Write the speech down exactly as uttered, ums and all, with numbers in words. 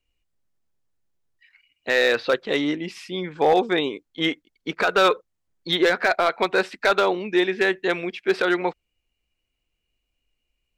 É, só que aí eles se envolvem e, e cada. E a- acontece que cada um deles é, é muito especial de alguma